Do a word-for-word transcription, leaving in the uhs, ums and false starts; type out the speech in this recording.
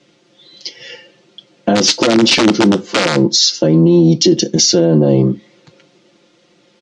As grandchildren of France, they needed a surname.